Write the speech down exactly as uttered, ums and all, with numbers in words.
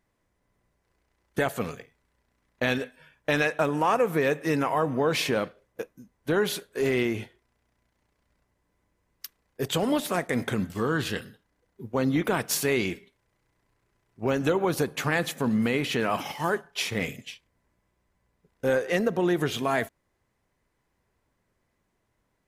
Definitely. And and a lot of it in our worship, there's a, it's almost like a conversion. When you got saved, when there was a transformation, a heart change uh, in the believer's life,